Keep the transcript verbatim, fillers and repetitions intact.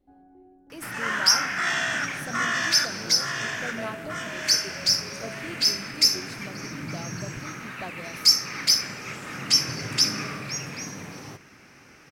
ਇਸ ਦੇ ਨਾਲ ਹੀ ਸਮੁੰਦਰੀ ਸਮੂਹ ਕਰਨਾਟਕ ਵਿੱਚ ਇੱਕ ਵੱਡੀ ਗਿਣਤੀ ਵਿੱਚ ਮੰਗਣੀ ਦਾ ਗਠਨ ਕੀਤਾ ਗਿਆ ਸੀ।